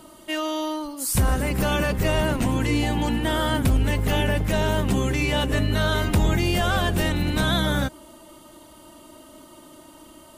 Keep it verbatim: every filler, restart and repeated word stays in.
சாலை கடக்க முடியும் முன்னால் உன்னை கடக்க முடியாதென்னால் முடியாதென்னால்